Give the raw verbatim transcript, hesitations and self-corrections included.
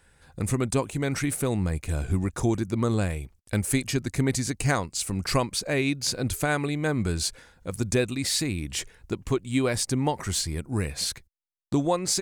and from a documentary filmmaker who recorded the melee and featured the committee's accounts from Trump's aides and family members of the deadly siege that put U S democracy at risk. The one